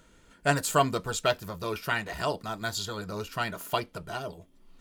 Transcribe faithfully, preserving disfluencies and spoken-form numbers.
And it's from the perspective of those trying to help, not necessarily those trying to fight the battle.